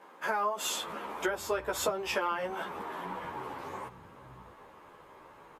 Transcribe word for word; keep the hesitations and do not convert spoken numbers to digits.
house, dressed like a sunshine.